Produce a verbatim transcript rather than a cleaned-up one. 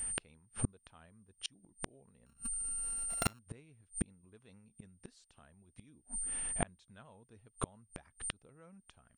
came from the time that you were born in, and they have been living in this time with you, and now they have gone back to their own time.